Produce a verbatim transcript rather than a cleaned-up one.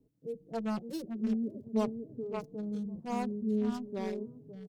It's about twenty minutes walk to Penhas Road.